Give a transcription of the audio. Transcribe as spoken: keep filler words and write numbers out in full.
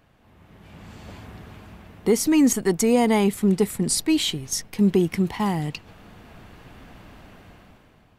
This means that the D N A from different species can be compared.